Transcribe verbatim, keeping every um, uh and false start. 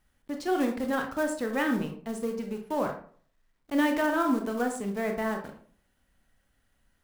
The children could not cluster round me as they did before, and I got on with the lesson very badly.